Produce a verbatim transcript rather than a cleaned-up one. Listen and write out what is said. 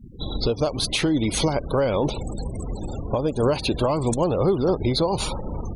So if that was truly flat ground, I think the Ratchet driver won it. Oh look, he's off.